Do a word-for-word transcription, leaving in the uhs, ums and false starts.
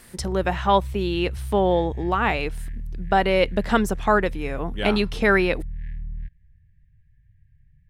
to live a healthy, full life, but it becomes a part of you yeah. and you carry it.